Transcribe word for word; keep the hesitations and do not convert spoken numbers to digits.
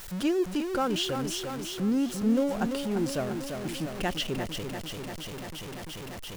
Guilty conscience needs no accuser if you catch him at it.